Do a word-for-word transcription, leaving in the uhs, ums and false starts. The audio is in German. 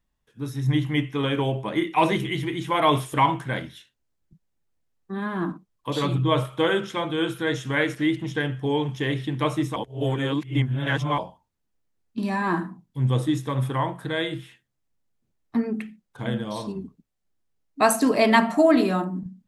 Das ist nicht Mitteleuropa. Ich, also ich, ich, ich war aus Frankreich. Ah, Oder also du hast Deutschland, Österreich, Schweiz, Liechtenstein, Polen, Tschechien. Das ist auch international. ja. Und was ist dann Frankreich? Und, Keine und Ahnung. China. Warst du äh, Napoleon?